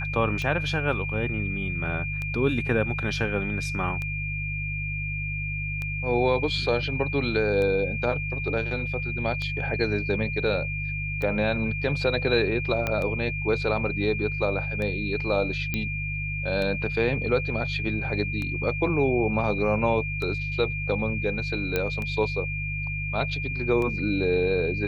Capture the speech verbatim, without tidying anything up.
محتار مش عارف اشغل اغاني لمين، ما تقول لي كده ممكن اشغل مين اسمعه؟ هو بص، عشان برضو ال- انت عارف برضو الاغاني الفتره دي ما عادش في حاجه زي زمان كده. كان يعني من كام سنه كده يطلع اغنيه كويسه لعمرو دياب، يطلع لحماقي، يطلع لشيرين. آه انت فاهم، دلوقتي ما عادش في الحاجات دي، يبقى كله مهرجانات، اسلام كمانجا، الناس اللي عصام صاصه. ما عادش في الجو ال- زي